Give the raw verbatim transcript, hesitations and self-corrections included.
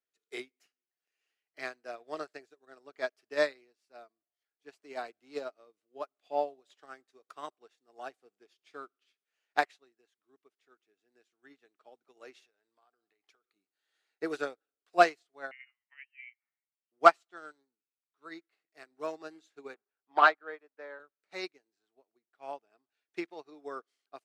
eight. And uh, one of the things that we're going to look at today is um, just the idea of what Paul was trying to accomplish in the life of this church, actually this group of churches in this region called Galatia in modern-day Turkey. It was a place where Western Greek and Romans who had migrated there, pagans is what we call them, people who were